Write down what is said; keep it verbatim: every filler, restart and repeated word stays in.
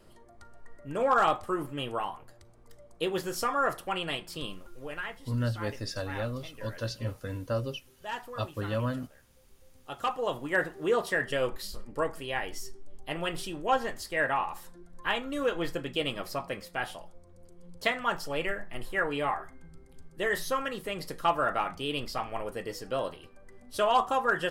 Nora proved me wrong. It was the summer of twenty nineteen when I just Unas veces aliados, otras enfrentados, apoyaban. A couple of weird wheelchair jokes broke the ice, and when she wasn't scared off, I knew it was the beginning of something special. Ten months later, and here we are. There are so many things to cover about dating someone with a disability, so I'll cover just